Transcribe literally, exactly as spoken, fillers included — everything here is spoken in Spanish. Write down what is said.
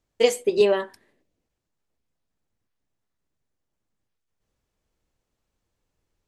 Tres te lleva.